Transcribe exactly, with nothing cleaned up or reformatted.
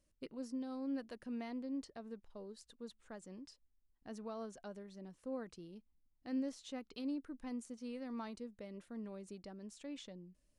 It was known that the commandant of the post was present, as well as others in authority, and this checked any propensity there might have been for noisy demonstration.